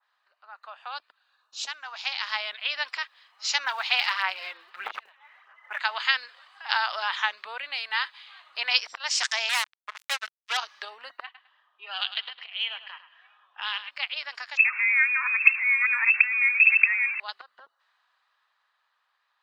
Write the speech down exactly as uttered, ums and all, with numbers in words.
kooxood shanna waxay ahaayeen ciidanka shanna waxay ahaayeen bulshada marka waxaan waxaan boorinaynaa inay isla shaqeeyaan dawladda iyo dadka ciidanka ragga ciidanka ka waa dad